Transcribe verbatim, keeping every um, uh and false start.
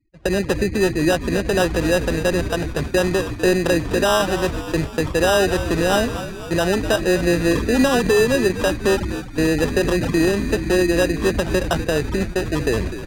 Expediente físico de actividad. Si no, las actividades sanitarias están en reiteradas determinadas y la multa es desde una U T M del caso de ser reincidente, puede llegar incluso a ser hasta de quince U T M.